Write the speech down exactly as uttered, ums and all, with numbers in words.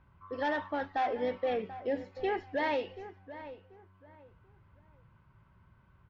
We gotta put that in the bin, it's too straight.